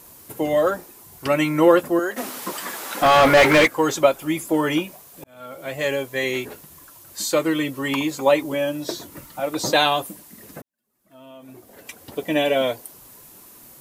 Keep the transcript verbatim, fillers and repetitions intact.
For running northward, uh, magnetic course about three forty, uh, ahead of a southerly breeze, light winds out of the south. Um, looking at a